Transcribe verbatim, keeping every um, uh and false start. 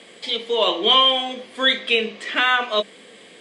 For a long freaking time of